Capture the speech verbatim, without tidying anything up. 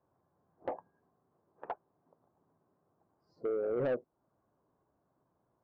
So we have